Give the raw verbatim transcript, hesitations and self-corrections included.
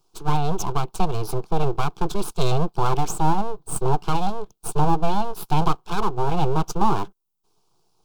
range of activities including backcountry skiing, glider sailing, snow kiting, snowmobiling, stand-up paddleboarding, and much more.